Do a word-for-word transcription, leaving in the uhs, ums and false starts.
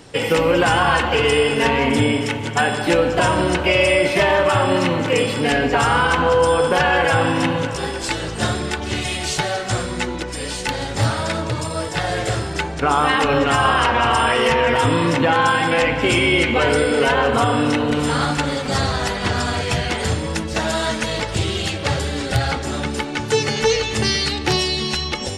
सुलाते नहीं अच्युतम केशवम कृष्ण दामोदरम राम नारायणं जानकी वल्लभम